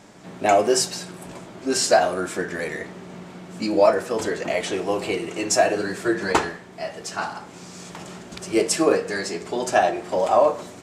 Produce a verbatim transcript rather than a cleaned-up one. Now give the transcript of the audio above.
Now this this style of refrigerator, the water filter is actually located inside of the refrigerator at the top. To get to it, there's a pull tab you pull out,